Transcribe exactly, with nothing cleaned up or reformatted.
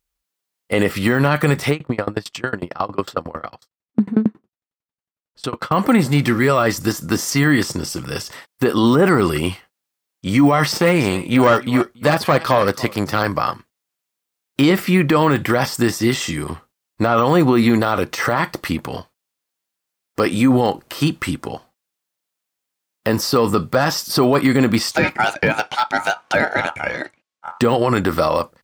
And if you're not going to take me on this journey, I'll go somewhere else. Mm-hmm. So companies need to realize this, the seriousness of this, that literally you are saying you are, you, that's why I call it a ticking time bomb. If you don't address this issue, not only will you not attract people, but you won't keep people. And so the best, so what you're going to be st- don't want to develop.